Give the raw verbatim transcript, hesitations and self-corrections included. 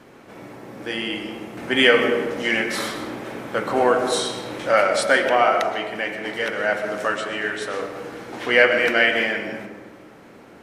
The video units, the courts uh, statewide will be connected together after the first of the year. So if we have an inmate in